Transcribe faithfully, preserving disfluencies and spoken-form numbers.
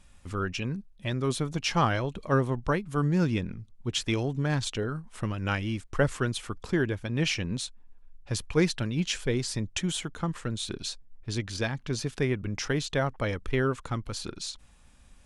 Virgin, and those of the child are of a bright vermilion, which the old master, from a naive preference for clear definitions, has placed on each face in two circumferences, as exact as if they had been traced out by a pair of compasses.